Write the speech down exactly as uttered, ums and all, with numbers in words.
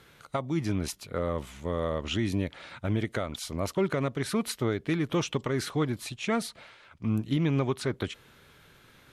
обыденность в, в жизни американца. Насколько она присутствует, или то, что происходит сейчас, именно вот с этой точки